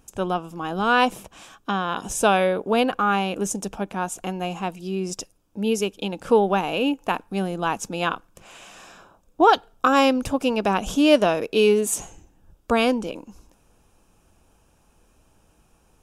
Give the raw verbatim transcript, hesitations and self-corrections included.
the love of my life. Uh, so when I listen to podcasts and they have used music in a cool way, that really lights me up. What I'm talking about here, though, is branding.